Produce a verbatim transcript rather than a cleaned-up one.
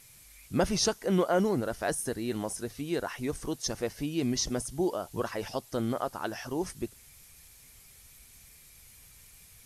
ما في شك انه قانون رفع السرية المصرفية رح يفرض شفافية مش مسبوقة ورح يحط النقط على الحروف بك